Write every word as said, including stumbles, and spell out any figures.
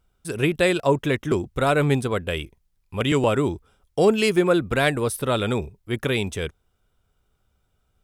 Retail అవుట్లెట్లు ప్రారంభించబడ్డాయి మరియు వారు only Vimal brand వస్త్రాలను విక్రయించారు.